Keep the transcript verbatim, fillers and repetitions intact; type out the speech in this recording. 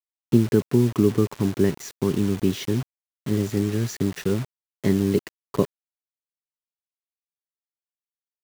Interpol Global Complex for Innovation, Alexandra Central, and Lake Court.